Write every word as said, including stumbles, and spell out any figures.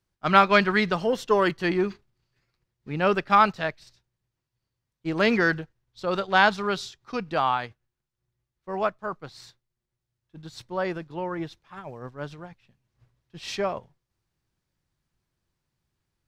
I'm not going to read the whole story to you. We know the context. He lingered so that Lazarus could die. For what purpose? To display the glorious power of resurrection. To show.